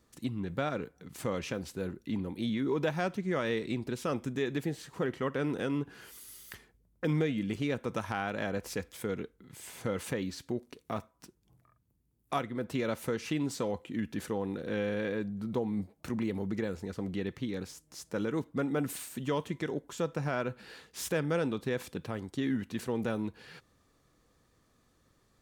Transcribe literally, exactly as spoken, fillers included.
innebär för tjänster inom E U. Och det här tycker jag är intressant. Det, det finns självklart en, en, en möjlighet att det här är ett sätt för, för Facebook att argumentera för sin sak utifrån eh, de problem och begränsningar som G D P R ställer upp. Men, men f- jag tycker också att det här stämmer ändå till eftertanke utifrån den